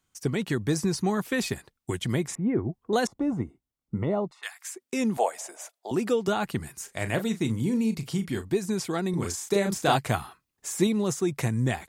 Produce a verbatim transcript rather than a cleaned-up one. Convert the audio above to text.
to make your business more efficient, which makes you less busy. Mail checks, invoices, legal documents, and everything you need to keep your business running with Stamps dot com. Seamlessly connect